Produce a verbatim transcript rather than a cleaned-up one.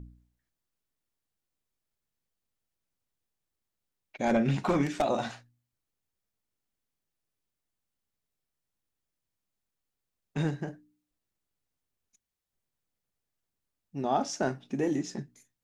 Cara, nunca ouvi falar. Nossa, que delícia.